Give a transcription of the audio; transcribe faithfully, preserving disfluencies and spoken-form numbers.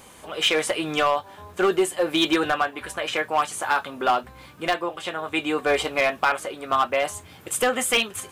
kung i-share sa inyo through this uh, video naman because na-share ko nga siya sa aking vlog. Ginagawa ko siya ng video version ngayon para sa inyo mga best. It's still the same. It's